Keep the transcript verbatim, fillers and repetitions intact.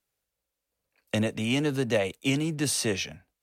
And at the end of the day, any decision